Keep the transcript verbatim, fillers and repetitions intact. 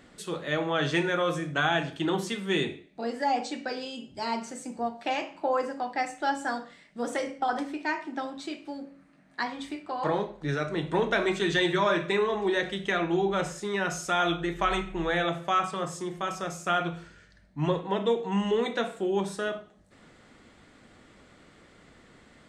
Isso é uma generosidade que não se vê. Pois é, tipo, ele ah, disse assim, qualquer coisa, qualquer situação, vocês podem ficar aqui. Então, tipo, a gente ficou... Pronto, exatamente. Prontamente ele já enviou, olha, tem uma mulher aqui que aluga assim, assado, falem com ela, façam assim, façam assado. Mandou muita força.